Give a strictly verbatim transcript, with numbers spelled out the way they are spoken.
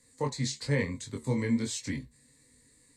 Fotti's train to the film industry.